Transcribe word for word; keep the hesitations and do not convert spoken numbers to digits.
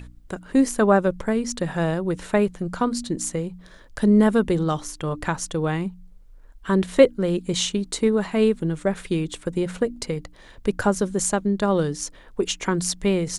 that whosoever prays to her with faith and constancy can never be lost or cast away. And fitly is she too a haven of refuge for the afflicted, because of the seven dollars which transpierce